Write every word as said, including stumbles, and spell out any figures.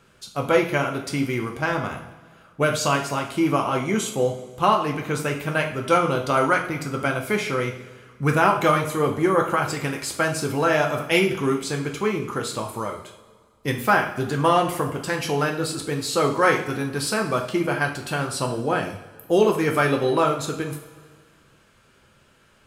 a baker and a T V repairman. Websites like Kiva are useful partly because they connect the donor directly to the beneficiary without going through a bureaucratic and expensive layer of aid groups in between, Christoph wrote. In fact, the demand from potential lenders has been so great that in December, Kiva had to turn some away. All of the available loans had been